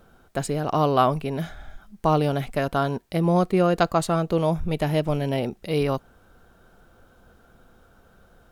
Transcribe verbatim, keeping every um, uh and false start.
että siellä alla onkin paljon ehkä jotain emootioita kasaantunut, mitä hevonen ei, ei ole